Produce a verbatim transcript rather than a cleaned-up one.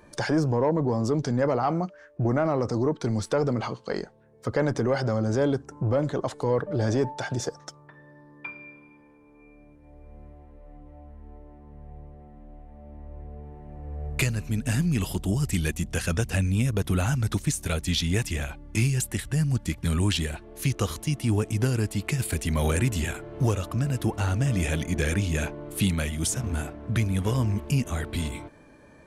تحديث برامج وأنظمة النيابة العامة بناء على تجربة المستخدم الحقيقية، فكانت الوحدة ولا زالت بنك الأفكار لهذه التحديثات. كانت من أهم الخطوات التي اتخذتها النيابة العامة في استراتيجياتها هي استخدام التكنولوجيا في تخطيط وإدارة كافة مواردها ورقمنة أعمالها الإدارية فيما يسمى بنظام إي آر بي.